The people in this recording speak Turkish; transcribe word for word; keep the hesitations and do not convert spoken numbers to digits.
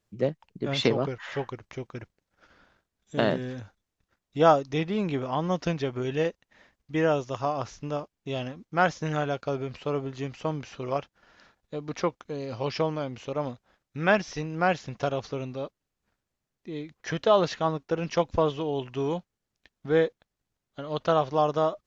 Bir de, bir de bir Yani şey çok var. garip, çok garip, çok garip. Evet. Ee, Ya dediğin gibi anlatınca böyle biraz daha aslında yani Mersin'le alakalı benim sorabileceğim son bir soru var. E, bu çok e, hoş olmayan bir soru ama Mersin, Mersin taraflarında e, kötü alışkanlıkların çok fazla olduğu ve hani o taraflarda